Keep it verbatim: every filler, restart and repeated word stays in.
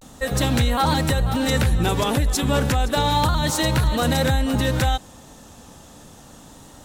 चमी हाजतने नवाहिच बरपदाशिक मनरंजता